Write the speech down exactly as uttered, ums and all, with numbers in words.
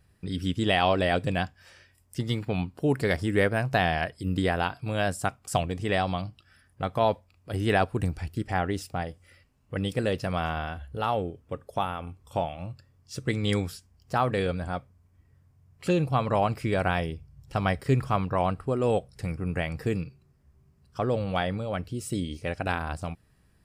อี พี ที่แล้วแล้วด้วยนะจริงๆผมพูดเกี่ยวกับ Heat Wave ตั้งแต่อินเดียละเมื่อสักสองเดือนที่แล้วมั้งแล้วก็อาทิตย์ที่แล้วพูดถึงที่ปารีสไปวันนี้ก็เลยจะมาเล่าบทความของ Spring News เจ้าเดิมนะครับคลื่นความร้อนคืออะไรทำไมคลื่นความร้อนทั่วโลกถึงรุนแรงขึ้นเขาลงไว้เมื่อวันที่สี่กรกฎาคม